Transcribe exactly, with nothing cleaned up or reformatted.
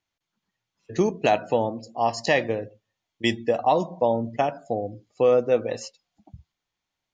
The two platforms are staggered, with the outbound platform further west.